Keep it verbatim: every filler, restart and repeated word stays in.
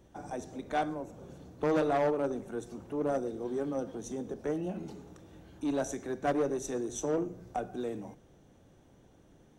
A explicarnos toda la obra de infraestructura del gobierno del presidente Peña y la secretaria de Sede Sol al Pleno.